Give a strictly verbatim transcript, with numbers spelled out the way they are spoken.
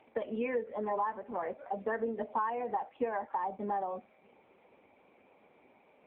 spent years in their laboratories observing the fire that purified the metals.